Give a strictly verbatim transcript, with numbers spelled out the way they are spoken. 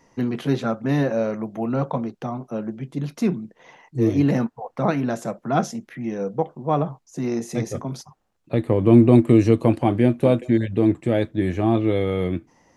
ne mettrai jamais euh, le bonheur comme étant euh, le but ultime. Euh, Oui, il est important, il a sa place, et puis euh, bon, voilà, c'est, c'est, c'est d'accord. comme ça. D'accord. Donc, donc, euh, je comprends bien. Toi, tu, donc, tu as été du genre.